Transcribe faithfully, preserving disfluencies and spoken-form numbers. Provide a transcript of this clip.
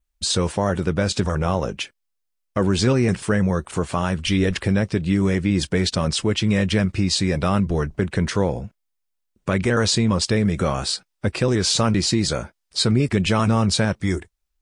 So far to the best of our knowledge. A resilient framework for five G edge-connected U A Vs based on switching edge M P C and onboard P I D control. By Gerasimos Tamigos, Achilles Sandisiza, Samika John Onsat Butte.